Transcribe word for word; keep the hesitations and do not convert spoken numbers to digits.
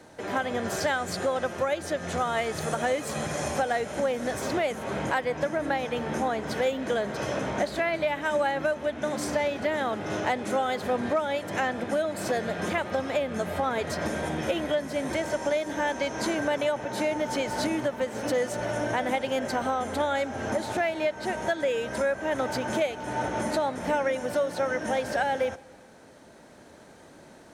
Cunningham South scored a brace of tries for the host, fellow Gwyn Smith added the remaining points for England. Australia, however, would not stay down, and tries from Wright and Wilson kept them in the fight. England's indiscipline handed too many opportunities to the visitors, and heading into half-time, Australia took the lead through a penalty kick. Tom Curry was also replaced early